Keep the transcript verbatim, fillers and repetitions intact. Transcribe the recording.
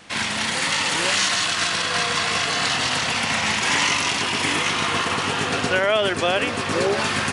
That's our other buddy.